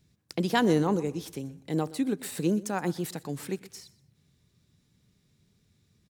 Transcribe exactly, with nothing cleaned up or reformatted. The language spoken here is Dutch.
En die gaan in een andere richting. En natuurlijk wringt dat en geeft dat conflict.